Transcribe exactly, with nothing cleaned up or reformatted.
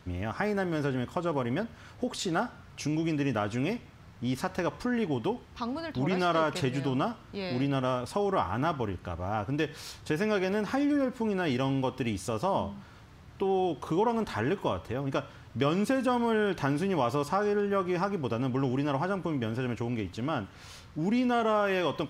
하이난 면세점이 커져버리면 혹시나 중국인들이 나중에 이 사태가 풀리고도 우리나라 제주도나 예. 우리나라 서울을 안 와버릴까 봐. 근데 제 생각에는 한류 열풍이나 이런 것들이 있어서 음. 또 그거랑은 다를 것 같아요. 그러니까 면세점을 단순히 와서 사려고 하기보다는 물론 우리나라 화장품 면세점에 좋은 게 있지만 우리나라의 어떤